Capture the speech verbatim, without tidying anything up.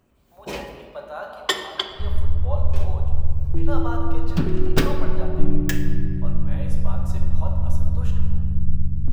मुझे नहीं पता कि भारतीय फुटबॉल कोच बिना बात के झगड़े क्यों पड़ जाते हैं और मैं इस बात से बहुत असंतुष्ट हूँ।